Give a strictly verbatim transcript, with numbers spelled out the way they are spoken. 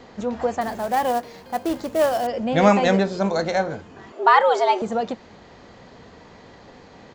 jumpa sanak saudara. Tapi kita uh, nenek memang saya... Memang biasa sambut kat K L ke? Baru je lagi sebab kita